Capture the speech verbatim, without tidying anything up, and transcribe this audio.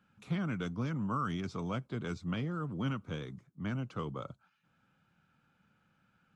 Canada, Glenn Murray is elected as mayor of Winnipeg, Manitoba.